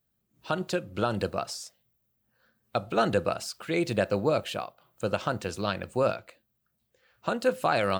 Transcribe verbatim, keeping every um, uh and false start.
Hunter Blunderbuss. A blunderbuss created at the workshop for the hunter's line of work. Hunter firearms